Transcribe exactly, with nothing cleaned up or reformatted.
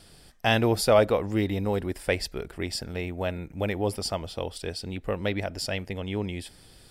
And also, I got really annoyed with Facebook recently when, when it was the summer solstice, and you probably maybe had the same thing on your news.